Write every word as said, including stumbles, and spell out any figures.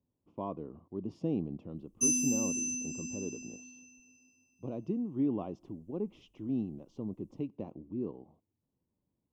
father were the same in terms of personality and competitiveness. But I didn't realize to what extreme that someone could take that will.